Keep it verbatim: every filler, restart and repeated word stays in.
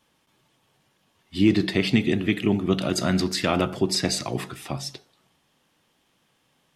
Jede Technikentwicklung wird als ein sozialer Prozess aufgefasst.